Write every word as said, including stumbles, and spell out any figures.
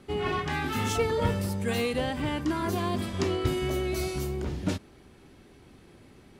She looked straight ahead, not at me.